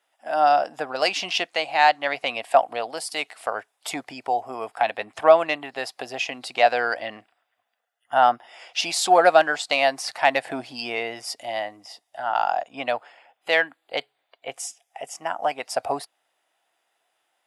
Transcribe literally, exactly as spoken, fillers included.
uh, the relationship they had and everything. It felt realistic for two people who have kind of been thrown into this position together, and um, she sort of understands kind of who he is, and uh, you know, they're it it's it's not like it's supposed